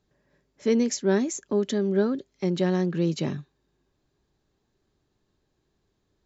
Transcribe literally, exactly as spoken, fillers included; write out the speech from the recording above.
Phoenix Rise Outram Road and Jalan Greja